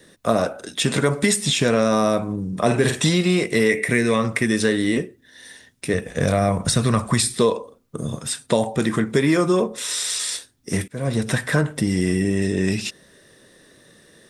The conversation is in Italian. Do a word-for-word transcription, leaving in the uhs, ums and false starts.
Ah, centrocampisti c'era mm, Albertini e credo anche Desailly, che era stato un acquisto eh, top di quel periodo. E però gli attaccanti